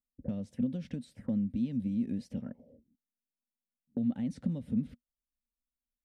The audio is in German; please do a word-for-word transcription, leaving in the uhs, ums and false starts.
Podcast wird unterstützt von B M W Österreich. Um eins Komma fünf